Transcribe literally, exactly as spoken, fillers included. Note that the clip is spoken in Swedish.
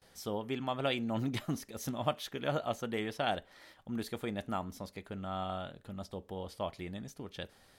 så vill man väl ha in någon ganska snart skulle jag, alltså det är ju så här, om du ska få in ett namn som ska kunna, kunna stå på startlinjen i stort sett,